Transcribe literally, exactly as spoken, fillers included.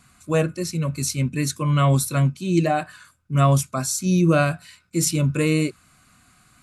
fuerte, sino que siempre es con una voz tranquila, una voz pasiva, que siempre